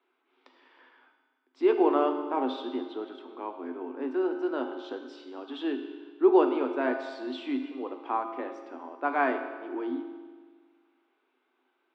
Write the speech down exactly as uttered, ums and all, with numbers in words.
结果呢，到了十点之后就冲高回落了，哎，这个真的很神奇哦。就是如果你有在持续听我的 podcast 哦，大概你唯一